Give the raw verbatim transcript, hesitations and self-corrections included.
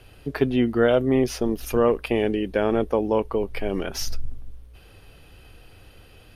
Could you grab me some throat candy down at the local chemist?